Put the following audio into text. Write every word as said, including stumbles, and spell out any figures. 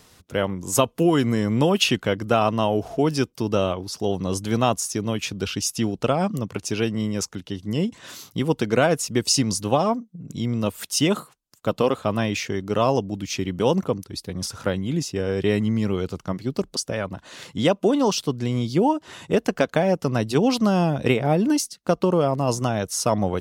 прям запойные ночи, когда она уходит туда, условно, с двенадцати ночи до шести утра на протяжении нескольких дней, и вот играет себе в Симс два именно в тех, в которых она еще играла, будучи ребенком, то есть они сохранились, я реанимирую этот компьютер постоянно. И я понял, что для нее это какая-то надежная реальность, которую она знает с самого